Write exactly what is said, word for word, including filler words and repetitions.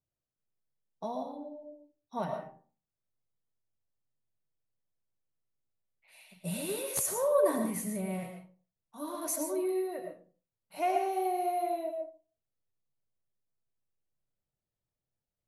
ああ、はい。ええ、そうなんですね。ああ、そういう、へえ、